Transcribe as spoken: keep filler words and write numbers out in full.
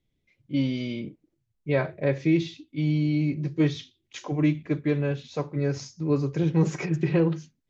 E yeah, é fixe. E depois descobri que apenas só conheço duas ou três músicas deles.